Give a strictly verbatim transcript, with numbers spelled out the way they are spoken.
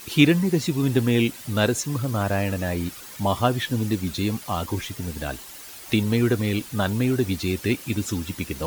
ഹിരണ്യകശിപുവിന്റെ മേൽ നരസിംഹനാരായണനായി മഹാവിഷ്ണുവിന്റെ വിജയം ആഘോഷിക്കുന്നതിനാൽ തിന്മയുടെ മേൽ നന്മയുടെ വിജയത്തെ ഇത് സൂചിപ്പിക്കുന്നു.